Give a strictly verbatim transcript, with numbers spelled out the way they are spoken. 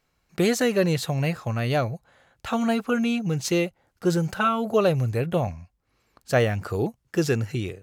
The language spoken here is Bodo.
बे जायगानि संनाय-खावनायाव थावनायफोरनि मोनसे गोजोनथाव गलायमोन्देर दं, जाय आंखौ गोजोन होयो।